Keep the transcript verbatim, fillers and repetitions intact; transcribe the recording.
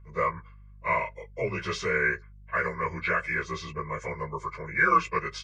them, uh, only to say, I don't know who Jackie is, this has been my phone number for twenty years, but it's